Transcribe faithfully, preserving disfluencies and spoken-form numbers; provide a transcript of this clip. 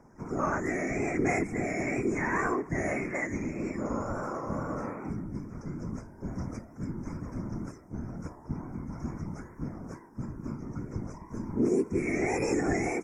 Joder, me enseña usted y le digo. Mi querido es